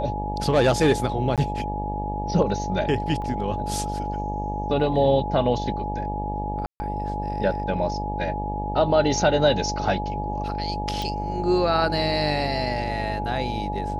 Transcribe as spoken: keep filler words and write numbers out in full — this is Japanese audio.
それは野生ですね、ほんまに。そうですね。ヘビっていうのは。それも楽しくて、やってますね。あんまりされないですか、ハイキングは。ハイキングはね、ないです